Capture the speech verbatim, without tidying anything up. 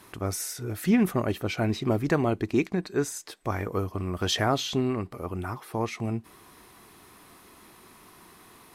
Was vielen von euch wahrscheinlich immer wieder mal begegnet ist bei euren Recherchen und bei euren Nachforschungen,